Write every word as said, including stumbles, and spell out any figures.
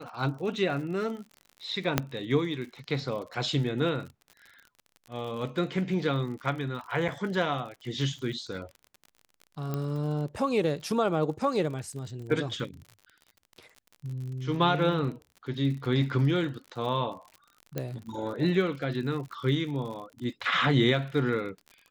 안, 오지 않는 시간대, 요일을 택해서 가시면은 어, 어떤 캠핑장 가면은 아예 혼자 계실 수도 있어요. 아, 평일에, 주말 말고 평일에 말씀하시는 거죠? 그렇죠. 음, 주말은 그지 거의 금요일부터 네. 뭐 일요일까지는 거의 뭐 이 다 예약들을